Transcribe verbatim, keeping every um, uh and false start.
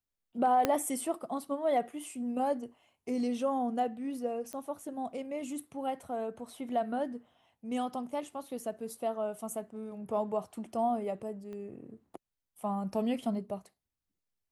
Bah là, c'est sûr qu'en ce moment, il y a plus une mode et les gens en abusent euh, sans forcément aimer, juste pour être, euh, pour suivre la mode. Mais en tant que tel, je pense que ça peut se faire, euh, enfin, ça peut, on peut en boire tout le temps, il n'y a pas de. Enfin, tant mieux qu'il y en ait de partout.